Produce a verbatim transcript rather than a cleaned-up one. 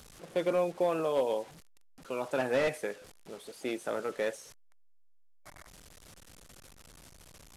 fue con, con, los, con los tres D S. No sé si sabes lo que es.